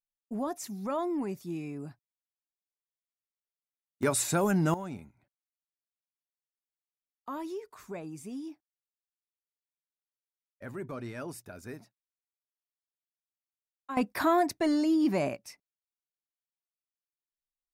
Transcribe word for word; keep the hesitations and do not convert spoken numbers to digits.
What's wrong with you? You're so annoying. Are you crazy? Everybody else does it. I can't believe it.